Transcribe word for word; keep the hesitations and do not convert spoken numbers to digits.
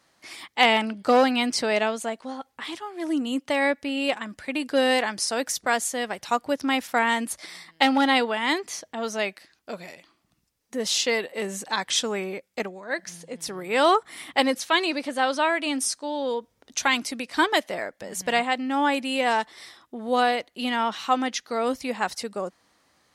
And going into it, I was like, well, I don't really need therapy. I'm pretty good. I'm so expressive. I talk with my friends. And when I went, I was like, okay, this shit is actually, it works. Mm-hmm. It's real. And it's funny because I was already in school trying to become a therapist, mm-hmm. but I had no idea what, you know, how much growth you have to go through.